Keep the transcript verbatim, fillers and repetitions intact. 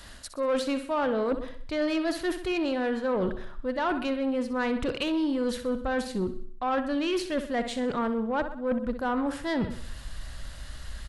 Scoresy followed till he was fifteen years old, without giving his mind to any useful pursuit, or the least reflection on what would become of him.